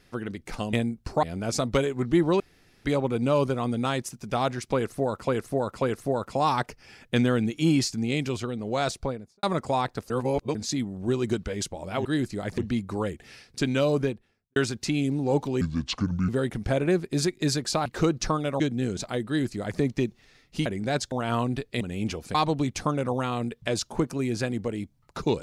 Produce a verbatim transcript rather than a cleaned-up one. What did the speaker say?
we're going to become and, and that's not, but it would be really be able to know that on the nights that the Dodgers play at four, play at four, play at four o'clock, and they're in the East, and the Angels are in the West playing at seven o'clock to Fairville and see really good baseball. That would agree with you. I think would be great to know that there's a team locally that's going to be very competitive. Is is exciting. Could turn it around. Good news. I agree with you. I think that he that's around an Angel fan probably turn it around as quickly as anybody could.